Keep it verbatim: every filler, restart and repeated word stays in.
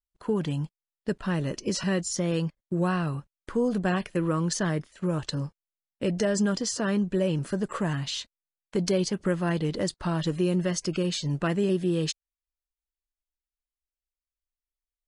Cording. The pilot is heard saying, "Wow, pulled back the wrong side throttle." It does not assign blame for the crash. The data provided as part of the investigation by the aviation